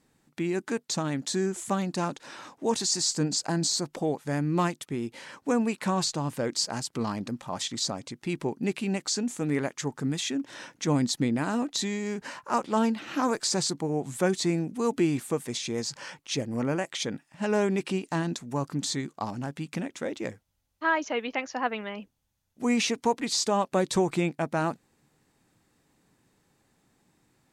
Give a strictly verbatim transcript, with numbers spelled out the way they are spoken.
be a good time to find out what assistance and support there might be when we cast our votes as blind and partially sighted people. Nikki Nixon from the Electoral Commission joins me now to outline how accessible voting will be for this year's general election. Hello, Nikki, and welcome to R N I P Connect Radio. Hi, Toby. Thanks for having me. We should probably start by talking about